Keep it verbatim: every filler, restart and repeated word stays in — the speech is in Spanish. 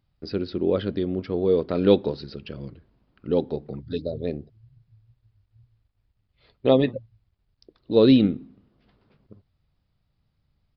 Seres uruguayos tienen muchos huevos, están locos esos chabones. Locos completamente. No, a mí- Godín.